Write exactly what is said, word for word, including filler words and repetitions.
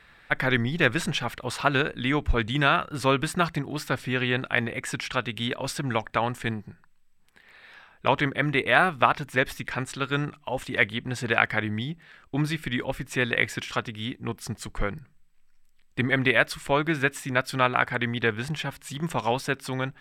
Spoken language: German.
Akademie der Wissenschaft aus Halle, Leopoldina, soll bis nach den Osterferien eine Exit-Strategie aus dem Lockdown finden. Laut dem M D R wartet selbst die Kanzlerin auf die Ergebnisse der Akademie, um sie für die offizielle Exit-Strategie nutzen zu können. Dem M D R zufolge setzt die Nationale Akademie der Wissenschaft sieben Voraussetzungen